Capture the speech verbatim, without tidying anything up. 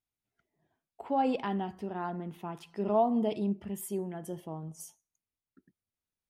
Quei ha naturalmein fatg gronda impressiun als affons.